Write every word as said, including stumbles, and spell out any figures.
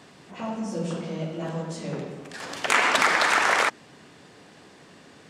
Health and Social Care Level two.